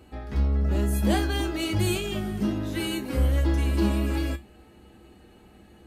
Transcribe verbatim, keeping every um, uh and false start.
Bez tebe mi